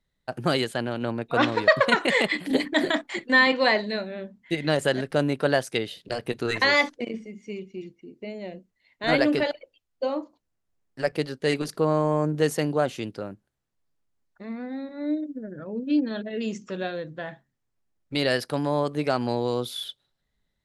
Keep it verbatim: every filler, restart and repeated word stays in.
Ah, no, y esa no, no me conmovió. Nada igual, no, no. Sí, no, esa es con Nicolas Cage, la que tú Ah, dices. sí, sí, sí, sí, sí, señor. No, Ay, la nunca que, la he visto. la que yo te digo es con Denzel Washington. Mm, uy, no la he visto, la verdad. Mira, es como, digamos.